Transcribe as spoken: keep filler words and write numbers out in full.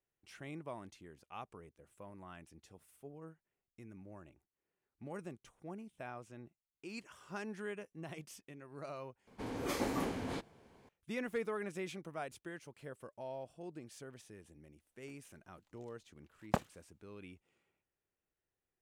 Trained volunteers operate their phone lines until four in the morning. More than twenty thousand eight hundred nights in a row. The Interfaith Organization provides spiritual care for all, holding services in many faiths and outdoors to increase accessibility.